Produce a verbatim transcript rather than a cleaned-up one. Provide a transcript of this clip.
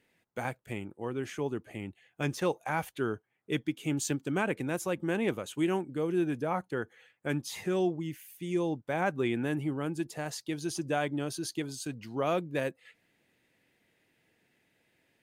back pain or their shoulder pain until after it became symptomatic. And that's like many of us. We don't go to the doctor until we feel badly. And then he runs a test, gives us a diagnosis, gives us a drug that